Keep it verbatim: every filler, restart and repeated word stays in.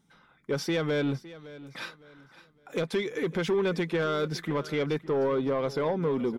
Jag ser väl... Jag ty- personligen tycker jag det skulle vara trevligt att göra sig av med Ullugård